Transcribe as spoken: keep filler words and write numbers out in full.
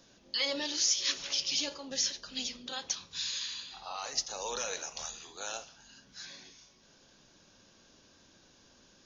Le llamé a Lucía porque quería conversar con ella un rato. A esta hora de la madrugada.